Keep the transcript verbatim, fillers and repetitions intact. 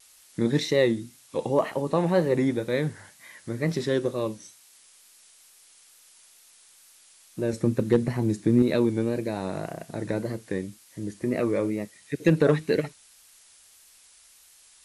من غير شاي. هو هو طعمه حاجة غريبة، فاهم؟ ما كانش شاي ده خالص. لا يا اسطى، انت بجد حمستني قوي ان انا ارجع ارجع دهب تاني. حمستني قوي قوي يعني. شفت انت رحت رحت